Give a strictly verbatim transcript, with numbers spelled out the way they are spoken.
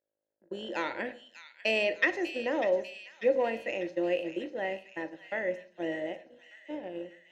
We are. And I just know you're going to enjoy and be blessed by the first, but let me show.